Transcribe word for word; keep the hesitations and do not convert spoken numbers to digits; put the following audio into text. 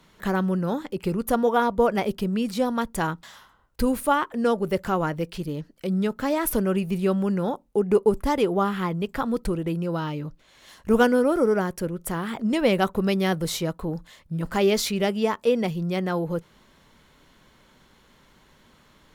karamuno ikiruta mugambo na ikiminjia mata. Tufa no gutheka wathekire. Nyoka yaconorithirio muno undu utari wahanika muturire-ini wayo. Rugano ruru ruraturuta ni wega kumenya thu ciaku. Nyoka yeciragia ina hinya na uhoti.